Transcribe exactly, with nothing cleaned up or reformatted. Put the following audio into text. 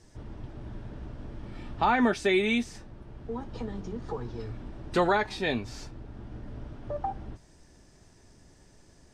Hi, Mercedes. What can I do for you? Directions.